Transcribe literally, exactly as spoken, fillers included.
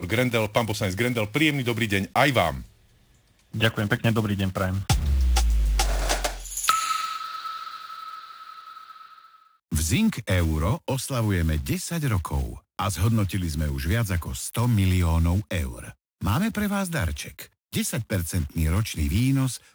Grendel, pán poslanec Grendel, príjemný dobrý deň aj vám. Ďakujem pekne, dobrý deň prajem. V Zinc Euro oslavujeme desať rokov a zhodnotili sme už viac ako sto miliónov eur. Máme pre vás darček. desať percent ročný výnos